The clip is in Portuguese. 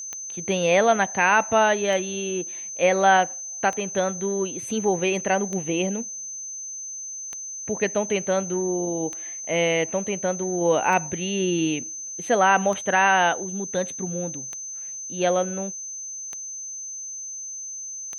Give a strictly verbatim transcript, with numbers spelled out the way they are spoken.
Que tem ela na capa e aí ela tá tentando se envolver, entrar no governo, porque estão tentando estão tentando abrir, sei lá, mostrar os mutantes pro mundo. E ela não